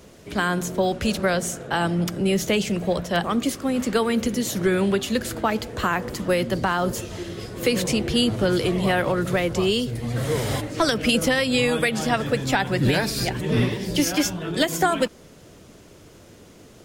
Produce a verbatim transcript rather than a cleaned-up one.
Plans for Peterborough's um, new station quarter. I'm just going to go into this room, which looks quite packed with about fifty people in here already. Hello, Peter. You ready to have a quick chat with me? Yes. Yeah. Just, just let's start with